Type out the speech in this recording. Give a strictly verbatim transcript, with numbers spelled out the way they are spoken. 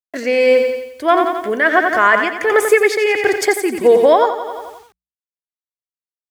रे, त्वं पुनः कार्यक्रमस्य विषये पृच्छसि भोः?